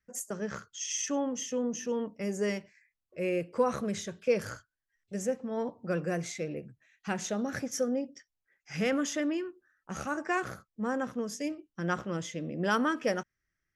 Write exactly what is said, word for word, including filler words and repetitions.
תצטרך שום שום שום איזה אה, כוח משכך, וזה כמו גלגל שלג. האשמה חיצונית, הם אשמים, אחר כך מה אנחנו עושים? אנחנו אשמים. למה? כי אנחנו